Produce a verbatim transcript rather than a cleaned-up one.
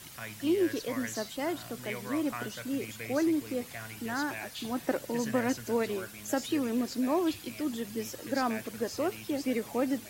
Клиники это сообщают, что к Альжире пришли школьники на осмотр лаборатории. Сообщила им эту новость, и тут же без грамма подготовки переходит